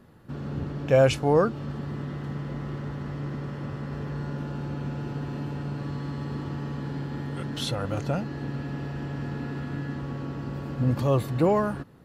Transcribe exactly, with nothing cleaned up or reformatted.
Dashboard. Oops, sorry about that. I'm going to close the door.